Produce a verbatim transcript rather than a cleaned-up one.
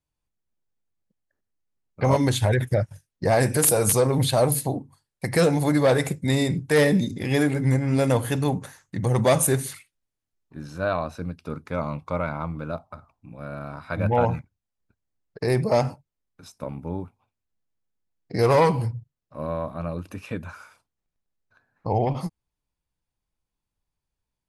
كمان اه. مش عارفها. يعني تسأل السؤال ومش عارفه، انت كده المفروض يبقى عليك اتنين تاني غير الاتنين اللي انا واخدهم، يبقى اربعة صفر. ازاي عاصمة تركيا أنقرة يا عم؟ لأ، حاجة تانية. الله. ايه بقى؟ اسطنبول. يا راجل. اه، انا قلت كده. هو